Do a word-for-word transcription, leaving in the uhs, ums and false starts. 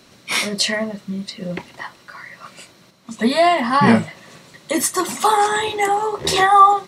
Return with me to Lucario. But yeah, hi. Yeah. It's the final countdown.